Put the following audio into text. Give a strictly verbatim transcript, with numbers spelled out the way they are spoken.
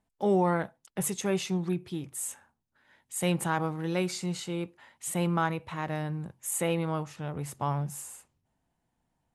or a situation repeats. Same type of relationship, same money pattern, same emotional response.